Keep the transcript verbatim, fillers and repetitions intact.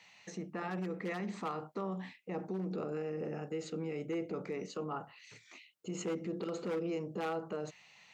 universitario che hai fatto e appunto eh, adesso mi hai detto che insomma ti sei piuttosto orientata